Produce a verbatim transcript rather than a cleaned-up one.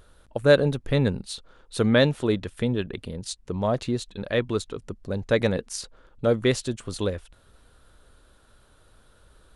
of that independence so manfully defended against the mightiest and ablest of the Plantagenets, no vestige was left.